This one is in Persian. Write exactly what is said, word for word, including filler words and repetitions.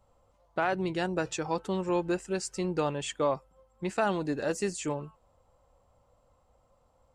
بعد میگن بچه هاتون رو بفرستین دانشگاه. میفرمودید عزیز جون؟